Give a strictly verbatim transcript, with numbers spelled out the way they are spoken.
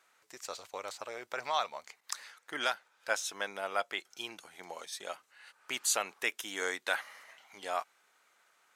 itse asiassa voidaan saada jo ympäri maailmankin. Kyllä, tässä mennään läpi intohimoisia pizzan tekijöitä ja